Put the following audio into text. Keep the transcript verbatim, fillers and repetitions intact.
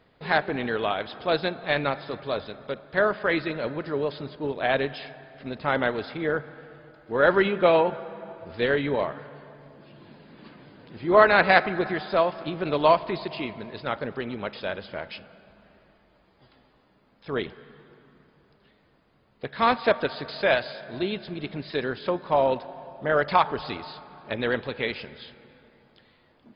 happen in your lives, pleasant and not so pleasant. But paraphrasing a Woodrow Wilson School adage from the time I was here, wherever you go, there you are. If you are not happy with yourself, even the loftiest achievement is not going to bring you much satisfaction. Three, the concept of success leads me to consider so-called meritocracies and their implications.